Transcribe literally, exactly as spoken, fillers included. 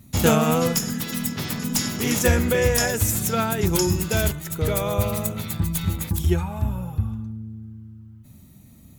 Da ist M B S zweihundert K. Ja.